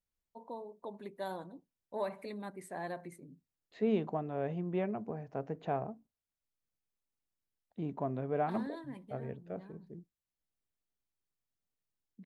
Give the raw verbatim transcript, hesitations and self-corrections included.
poco complicado, ¿no? O es climatizada la piscina. Sí, cuando es invierno, pues está techada. Y cuando es verano, pues Ah, está ya, abierta, sí, ya. sí.